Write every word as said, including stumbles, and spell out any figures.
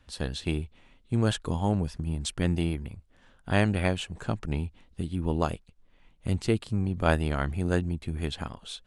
says he, you must go home with me and spend the evening. I am to have some company that you will like. And taking me by the arm, he led me to his house.